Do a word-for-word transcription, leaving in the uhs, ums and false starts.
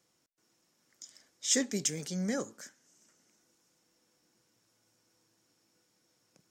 Should be drinking milk.